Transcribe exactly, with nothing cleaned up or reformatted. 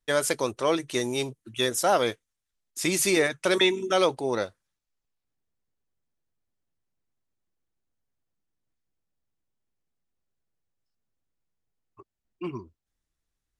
lleva ese control y quién, im- quién sabe. Sí, sí, es tremenda locura. Ujú.